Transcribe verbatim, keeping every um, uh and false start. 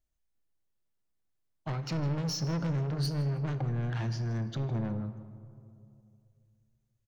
哦，就你们十多个人都是外国人还是中国人啊？